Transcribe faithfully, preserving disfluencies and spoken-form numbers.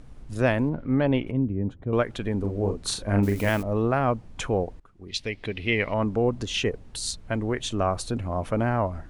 Then many Indians collected in the woods and began a loud talk which they could hear on board the ships, and which lasted half an hour.